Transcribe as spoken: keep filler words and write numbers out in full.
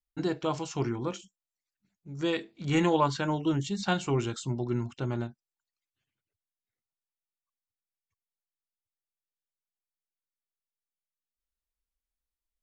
de etrafa soruyorlar. Ve yeni olan sen olduğun için sen soracaksın bugün muhtemelen.